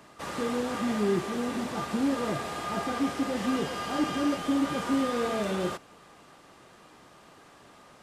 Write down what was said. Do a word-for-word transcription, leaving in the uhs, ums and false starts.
Tem o Caqueira, a estatística de... Aí, quando eu